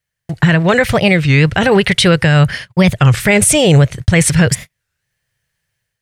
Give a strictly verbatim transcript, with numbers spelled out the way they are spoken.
had a wonderful interview about a week or two ago with um, Francine with Place of Hope.